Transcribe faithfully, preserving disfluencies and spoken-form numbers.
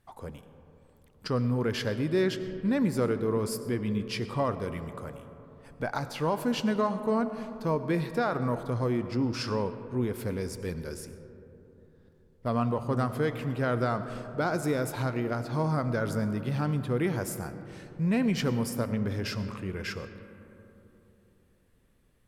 کنی. چون نور شدیدش نمیذاره درست ببینی چه کار داری میکنی. به اطرافش نگاه کن تا بهتر نقطه های جوش رو روی فلز بندازی. و من با خودم فکر میکردم بعضی از حقیقتها هم در زندگی همینطوری هستن. نمیشه مستقیم بهشون خیره شد.